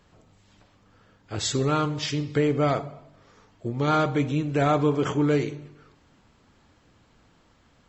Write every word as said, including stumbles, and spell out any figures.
הסולם ש"פ ו' ומה בגין דאבו וכולי.